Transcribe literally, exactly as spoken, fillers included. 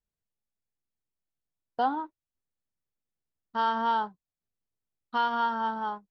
कहाँ? हाँ हाँ हाँ हाँ हाँ हाँ।